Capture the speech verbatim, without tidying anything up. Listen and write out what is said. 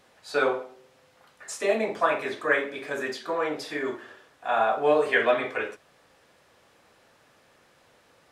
So standing plank is great because it's going to, uh, well here, let me put it